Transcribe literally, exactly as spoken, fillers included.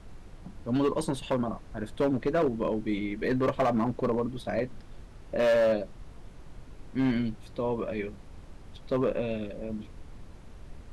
هم دول اصلا صحاب الملعب، عرفتهم وكده وبقوا بي- بقيت بروح العب معاهم كوره برضو ساعات. آه امم في الطوابق، ايوه في الطوابق. آه